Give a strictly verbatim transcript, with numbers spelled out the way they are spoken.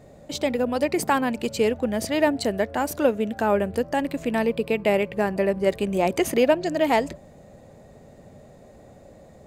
ఇన్స్టెంట్గా మొదటి స్థానానికి చేరుకున్న శ్రీరామ్ చంద్ర టాస్క్లో విన్ కావడంతో తనకి ఫినాలే టికెట్ డైరెక్ట్గా అందడం జరిగింది. అయితే శ్రీరామ్ చంద్ర హెల్త్